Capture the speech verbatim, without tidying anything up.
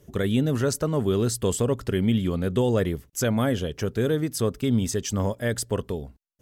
України вже становили сто сорок три мільйони доларів. Це майже чотири відсотки місячного експорту.